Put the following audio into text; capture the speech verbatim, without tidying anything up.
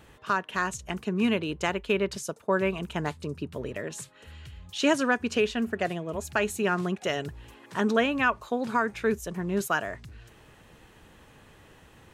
podcast, and community dedicated to supporting and connecting people leaders. She has a reputation for getting a little spicy on LinkedIn and laying out cold, hard truths in her newsletter.